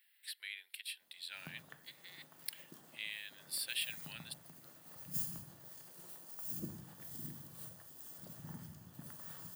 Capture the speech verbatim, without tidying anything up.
Made in Kitchen Design. Mm-hmm. And in session one, this